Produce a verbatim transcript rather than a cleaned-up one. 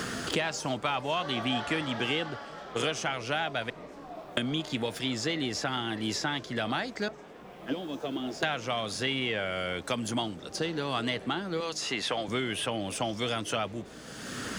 Cass, on peut avoir des véhicules hybrides rechargeables avec un mi qui va friser les cent, les cent kilomètres, là. Là, on va commencer à jaser euh, comme du monde. Tu sais, là, honnêtement, là, si on veut, si on, si on veut rendre ça à bout.